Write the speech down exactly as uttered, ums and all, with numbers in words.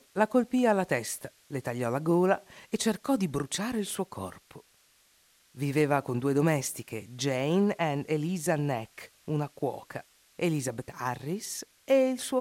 la colpì alla testa, le tagliò la gola e cercò di bruciare il suo corpo. Viveva con due domestiche, Jane and Eliza Neck, una cuoca, Elizabeth Harris e il suo